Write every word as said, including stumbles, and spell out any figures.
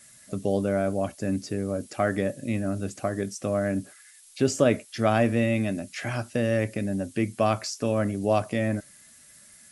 the Boulder, I walked into a Target, you know, this Target store, and just like driving and the traffic and then the big box store, and you walk in,